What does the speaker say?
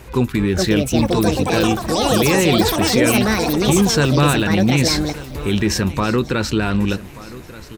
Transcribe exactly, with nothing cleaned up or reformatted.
Confidencial Punto Digital, lea el especial ¿Quién salva a la niñez? El desamparo tras la anulación.